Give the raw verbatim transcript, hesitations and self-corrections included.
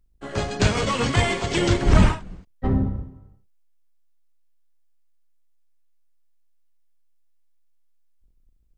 Never gonna make you cry.